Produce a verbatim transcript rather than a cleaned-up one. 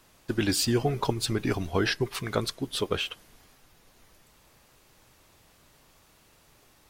Zivilisierung kommt sie mit ihrem Heuschnupfen ganz gut zurecht.